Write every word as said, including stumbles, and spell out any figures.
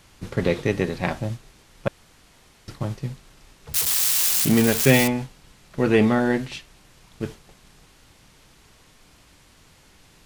predicted? Did it happen? Like it's going to? You mean the thing where they merge with